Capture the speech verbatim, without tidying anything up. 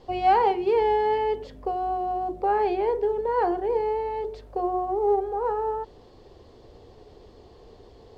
Я Вечку поеду на гречку.